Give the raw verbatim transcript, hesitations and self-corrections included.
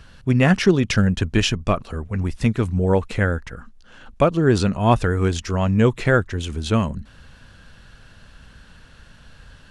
We naturally turn to Bishop Butler when we think of moral character. Butler is an author who has drawn no characters of his own.